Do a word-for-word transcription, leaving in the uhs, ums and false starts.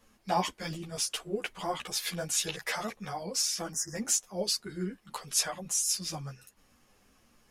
Nach Berliners Tod brach das finanzielle Kartenhaus seines längst ausgehöhlten Konzerns zusammen.